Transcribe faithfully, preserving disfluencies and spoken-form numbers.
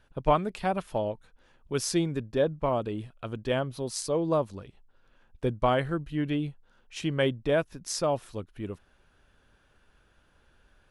Upon the catafalque was seen the dead body of a damsel so lovely that by her beauty she made death itself look beautiful.